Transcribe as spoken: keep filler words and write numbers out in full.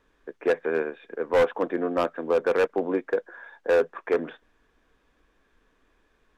que essa voz continue na Assembleia da República, porque é